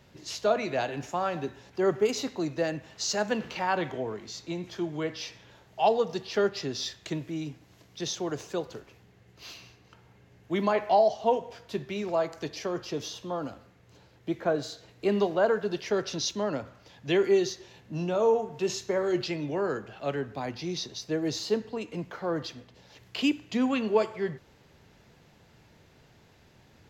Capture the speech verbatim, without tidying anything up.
Study that and find that there are basically then seven categories into which all of the churches can be just sort of filtered. We might all hope to be like the church of Smyrna, because in the letter to the church in Smyrna, there is no disparaging word uttered by Jesus. There is simply encouragement. Keep doing what you're doing.